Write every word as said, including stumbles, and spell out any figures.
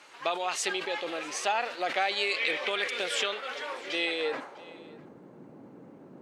Vamos a semipeatonalizar la calle en toda la extensión de